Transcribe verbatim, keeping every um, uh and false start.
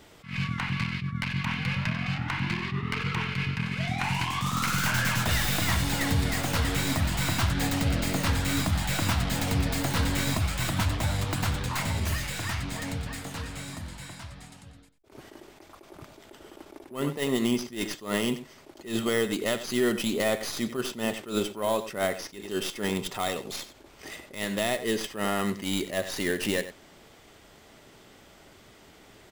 One thing that needs to be explained is where the F-Zero G X Super Smash Bros. Brawl tracks get their strange titles. And that is from the F-Zero G X